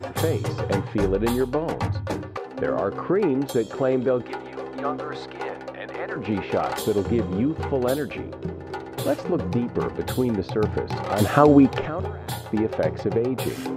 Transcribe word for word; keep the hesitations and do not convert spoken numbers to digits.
face and feel it in your bones. There are creams that claim they'll give you younger skin and energy shots that'll give youthful energy. Let's look deeper between the surface on how we counteract the effects of aging.